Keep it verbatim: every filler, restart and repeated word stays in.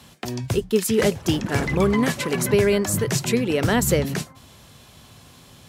It gives you a deeper, more natural experience that's truly immersive.